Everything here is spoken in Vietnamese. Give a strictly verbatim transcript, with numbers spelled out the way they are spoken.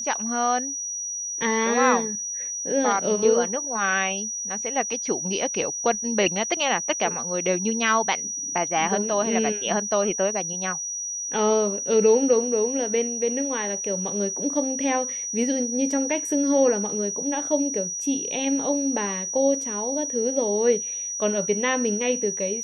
trọng hơn, đúng không? À, ừ, Còn như ở ừ, nước ngoài nó sẽ là cái chủ nghĩa kiểu quân bình á, tức nghĩa là tất cả mọi người đều như nhau, bạn bà già hơn giống tôi hay là bà trẻ ừ. hơn tôi thì tôi với bà như nhau. Ờ, ừ, đúng đúng đúng là bên bên nước ngoài là kiểu mọi người cũng không theo, ví dụ như trong cách xưng hô là mọi người cũng đã không kiểu chị em ông bà cô cháu các thứ rồi, còn ở Việt Nam mình ngay từ cái